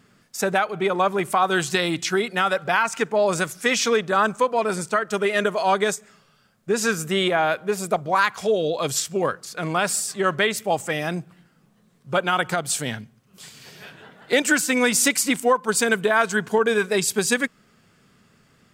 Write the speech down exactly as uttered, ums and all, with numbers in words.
Said that would be a lovely Father's Day treat. Now that basketball is officially done, football doesn't start till the end of August. This is the uh, this is the black hole of sports, unless you're a baseball fan, but not a Cubs fan. Interestingly, sixty-four percent of dads reported that they specifically